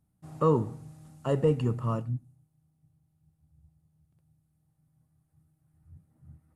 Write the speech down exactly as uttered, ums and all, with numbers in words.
Oh, I beg your pardon.